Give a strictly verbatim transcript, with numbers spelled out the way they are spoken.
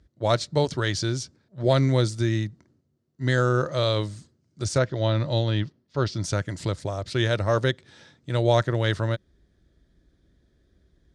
watched both races. One was the mirror of the second one, only first and second flip-flop. So you had Harvick, you know, walking away from it.